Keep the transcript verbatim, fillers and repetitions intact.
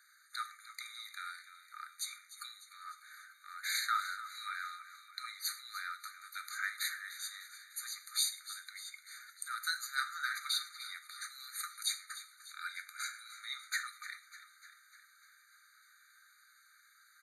的目的跟啊警告啊啊审核呀对错呀等等的排斥一些自己不喜欢的东西。那但是他们来说生命也不是说分不清楚啊，也不是说没有智慧。